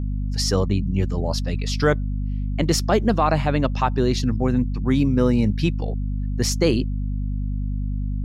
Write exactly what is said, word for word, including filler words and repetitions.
facility near the Las Vegas Strip. And despite Nevada having a population of more than three million people, the state